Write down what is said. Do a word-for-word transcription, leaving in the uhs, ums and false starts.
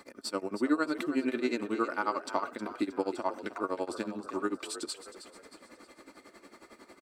And so when we were in the community and we were out talking to people, talking to girls in groups, just